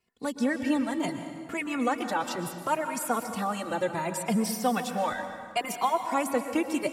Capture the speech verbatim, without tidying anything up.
Like European linen, premium luggage options, buttery soft Italian leather bags, and so much more. And it's all priced at fifty to